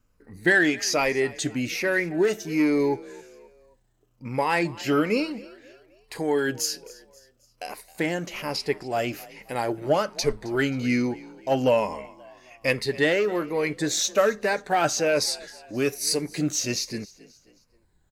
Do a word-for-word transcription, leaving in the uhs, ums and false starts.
very excited to be sharing with you my journey towards a fantastic life, and I want to bring you along. And today we're going to start that process with some consistency.